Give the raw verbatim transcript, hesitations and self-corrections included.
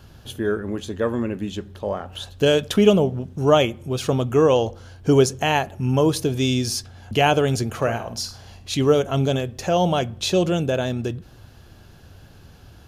sphere in which the government of Egypt collapsed. The tweet on the right was from a girl who was at most of these gatherings and crowds. She wrote, "I'm going to tell my children that I'm the